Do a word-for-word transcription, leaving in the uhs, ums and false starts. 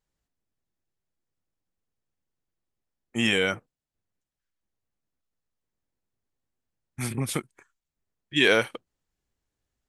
Yeah. Yeah.